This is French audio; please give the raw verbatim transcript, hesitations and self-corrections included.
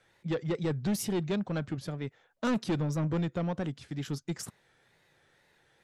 Il y a, il y a, il y a deux Cyril Gane qu'on a pu observer. Un qui est dans un bon état mental et qui fait des choses extra.